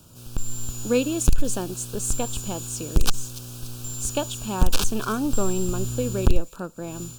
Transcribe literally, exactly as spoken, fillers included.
Radius presents the Sketchpad series. Sketchpad is an ongoing monthly radio program